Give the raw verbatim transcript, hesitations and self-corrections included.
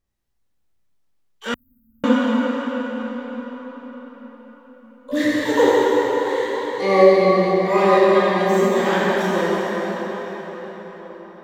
É, olha, na minha cidade, uma cidade